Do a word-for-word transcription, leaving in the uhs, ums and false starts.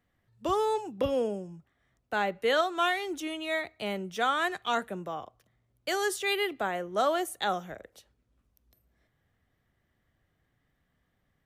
Boom Boom by Bill Martin Junior and John Archambault. Illustrated by Lois Elhart.